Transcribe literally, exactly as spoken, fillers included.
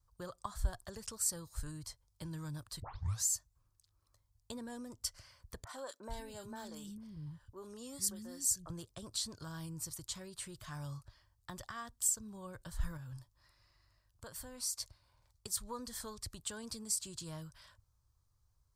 we'll offer a little soul food in the run-up to Christmas. In a moment, the poet Mary O'Malley will muse with us on the ancient lines of the Cherry Tree Carol and add some more of her own. But first, it's wonderful to be joined in the studio